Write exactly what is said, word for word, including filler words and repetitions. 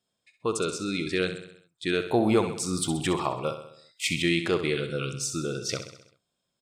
或者是有些人觉得够用知足就好了，取决于个别人的人士的想